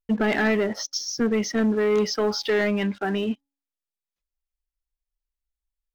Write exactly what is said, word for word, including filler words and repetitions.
by artists, so they sound very soul-stirring and funny.